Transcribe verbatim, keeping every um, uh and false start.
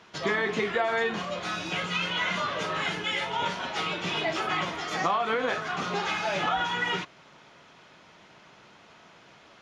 Good, keep going. Oh, they're in it.